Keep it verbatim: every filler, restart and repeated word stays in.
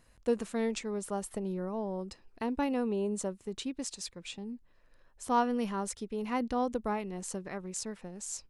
Though the furniture was less than a year old, and by no means of the cheapest description, slovenly housekeeping had dulled the brightness of every surface.